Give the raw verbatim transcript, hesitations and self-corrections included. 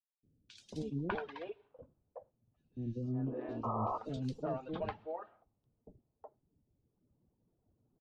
forty-eight. And then, and then uh, star on the twenty-four.